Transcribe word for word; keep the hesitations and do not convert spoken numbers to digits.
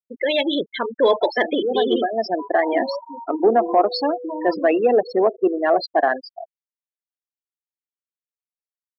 ก็ยังเห็นทำตัวปกติดีen les entranyes amb una força que esvaïa la seua criminal esperança.